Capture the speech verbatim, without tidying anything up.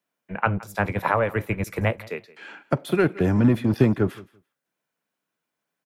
an understanding of how everything is connected. Absolutely. I mean, if you think of